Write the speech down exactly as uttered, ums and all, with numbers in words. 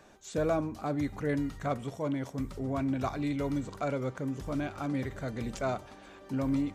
سلام ኣብ ዩክሬን ካብ ዝኾነ ይኹን እዋን ንላዕሊ ሎሚ ዝቐረበ ከም ዝኾነ ኣሜሪካ ገሊጻ ሎሚ